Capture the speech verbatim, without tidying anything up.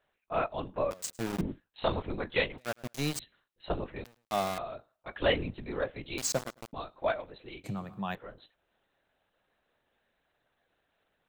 uh, on boats. Some of whom are genuine refugees, some of whom are, are claiming to be refugees, some of whom are quite obviously economic migrants.